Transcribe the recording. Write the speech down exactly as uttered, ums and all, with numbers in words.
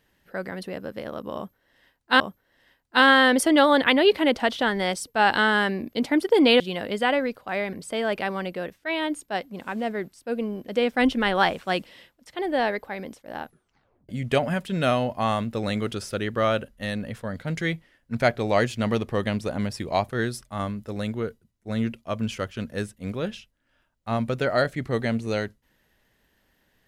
programs we have available. Um, um, so Nolan, I know you kind of touched on this, but um, in terms of the native, you know, is that a requirement? Say like I want to go to France, but you know, I've never spoken a day of French in my life. Like, what's kind of the requirements for that? You don't have to know um, the language to study abroad in a foreign country. In fact, a large number of the programs that M S U offers, um, the language language of instruction is English. Um, but there are a few programs that are